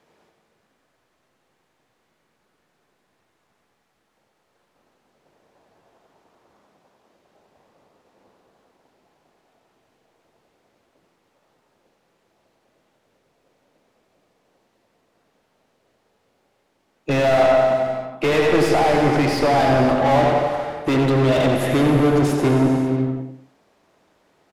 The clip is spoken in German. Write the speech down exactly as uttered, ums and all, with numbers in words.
Ja, gäbe es eigentlich so einen Ort, den du mir empfehlen würdest, den